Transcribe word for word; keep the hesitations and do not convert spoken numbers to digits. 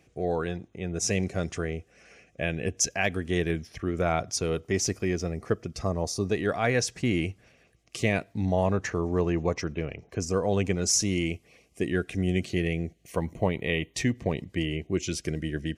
or in, in the same country, and it's aggregated through that. So it basically is an encrypted tunnel so that your I S P can't monitor really what you're doing, because they're only going to see that you're communicating from point A to point B, which is going to be your V